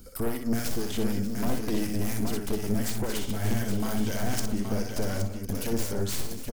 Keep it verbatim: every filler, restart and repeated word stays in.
great message, and might be the answer to the next question I had in mind to ask you, but uh, in case there's